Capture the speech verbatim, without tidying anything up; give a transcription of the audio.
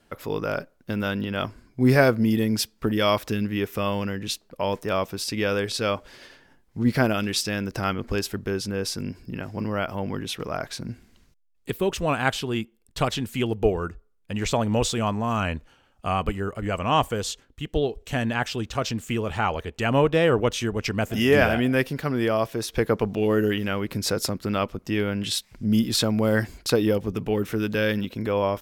respectful of that. And then, you know, we have meetings pretty often via phone or just all at the office together. So we kind of understand the time and place for business. And, you know, when we're at home, we're just relaxing. If folks want to actually touch and feel a board, and you're selling mostly online, uh, but you're you have an office, people can actually touch and feel it how? Like a demo day, or what's your what's your method? Yeah, I mean, they can come to the office, pick up a board, or, you know, we can set something up with you and just meet you somewhere, set you up with the board for the day, and you can go off